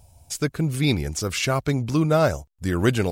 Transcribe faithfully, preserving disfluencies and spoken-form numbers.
It's the convenience of shopping Blue Nile, the original